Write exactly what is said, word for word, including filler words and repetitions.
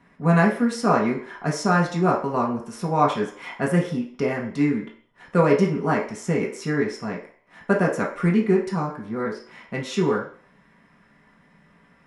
When I first saw you, I sized you up along with the swashes as a heap damn dude, though I didn't like to say it serious-like. But that's a pretty good talk of yours, and sure,